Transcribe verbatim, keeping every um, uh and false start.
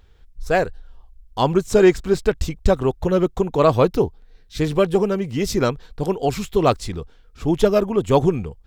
Sir, Amritsar এক্সপ্রেসটা ঠিকঠাক রক্ষণাবেক্ষণ করা হয় তো? শেষবার যখন আমি গিয়েছিলাম তখন অসুস্থ লাগছিল। শৌচাগারগুলো জঘন্য।